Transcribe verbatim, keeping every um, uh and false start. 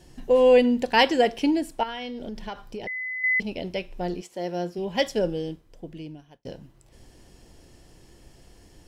und reite seit Kindesbeinen und habe die Technik entdeckt, weil ich selber so Halswirbelprobleme hatte.